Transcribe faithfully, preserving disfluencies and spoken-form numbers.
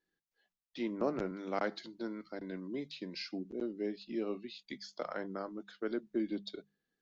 Die Nonnen leiteten eine Mädchenschule, welche ihre wichtigste Einnahmequelle bildete.